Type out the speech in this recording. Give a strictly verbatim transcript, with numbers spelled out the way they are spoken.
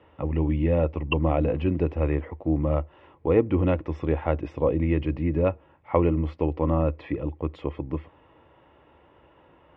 أولويات ربما على أجندة هذه الحكومة، ويبدو هناك تصريحات إسرائيلية جديدة حول المستوطنات في القدس وفي الضفة.